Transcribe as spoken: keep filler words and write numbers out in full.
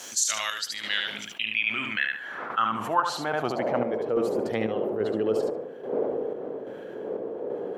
stars the American indie movement. Um, before Smith was becoming the toast of the tail for his realistic